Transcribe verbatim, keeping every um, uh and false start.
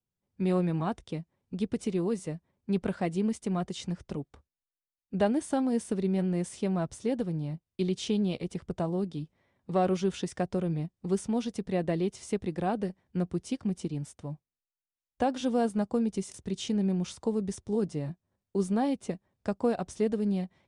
миоме матки, гипотиреозе, непроходимости маточных труб. Даны самые современные схемы обследования и лечения этих патологий, вооружившись которыми вы сможете преодолеть все преграды на пути к материнству. Также вы ознакомитесь с причинами мужского бесплодия, узнаете, какое обследование